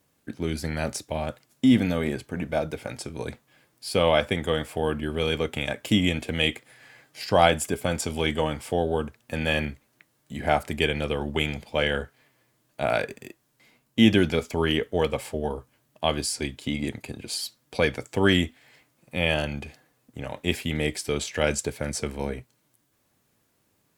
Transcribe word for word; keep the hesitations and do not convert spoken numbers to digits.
losing that spot, even though he is pretty bad defensively. So I think going forward, you're really looking at Keegan to make strides defensively going forward, and then you have to get another wing player, uh, either the three or the four. Obviously, Keegan can just play the three, and, you know, if he makes those strides defensively,